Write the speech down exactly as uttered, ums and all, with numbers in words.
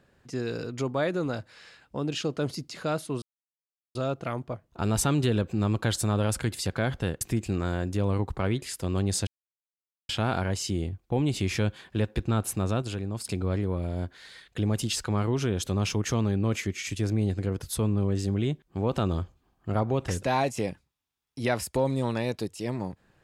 Джо Байдена, он решил отомстить Техасу за Трампа. А на самом деле, нам кажется, надо раскрыть все карты. Действительно, дело рук правительства, но не США, а России. Помните, еще лет пятнадцать назад Жириновский говорил о климатическом оружии, что наши ученые ночью чуть-чуть изменят гравитационную ось Земли. Вот оно, работает. Кстати, я вспомнил на эту тему.